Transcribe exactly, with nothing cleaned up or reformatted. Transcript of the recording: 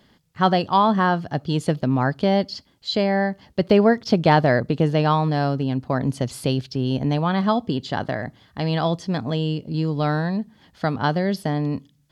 how they all have a piece of the market share, but they work together because they all know the importance of safety and they want to help each other. I mean, ultimately, you learn from others, and